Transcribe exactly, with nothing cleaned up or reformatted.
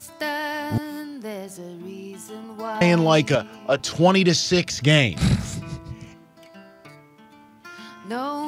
There's a reason why. In like a, a twenty to six game. No.